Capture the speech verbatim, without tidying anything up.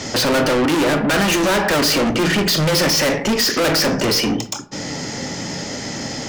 a la teoria van ajudar que els científics més escèptics l'acceptessin.